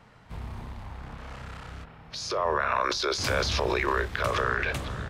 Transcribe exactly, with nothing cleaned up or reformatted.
Sauron successfully recovered.